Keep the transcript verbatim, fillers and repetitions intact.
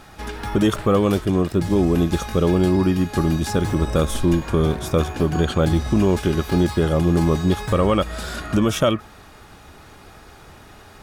په دې خبرونه کې مرته دوه ونې د خبرونه وروړي دي په لومړي سر کې به تاسو په تاسو په برېښنالیکونو او ټلیفوني پیغامونو مبني خبرونه د مشال